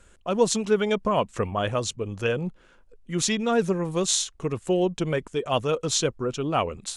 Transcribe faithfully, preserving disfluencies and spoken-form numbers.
I wasn't living apart from my husband then. You see, neither of us could afford to make the other a separate allowance.